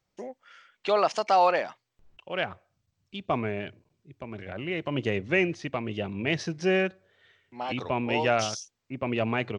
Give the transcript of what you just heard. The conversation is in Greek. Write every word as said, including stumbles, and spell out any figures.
και όλα αυτά τα ωραία. Ωραία. Είπαμε, είπαμε εργαλεία, είπαμε για events, είπαμε για messenger, είπαμε για, είπαμε για micro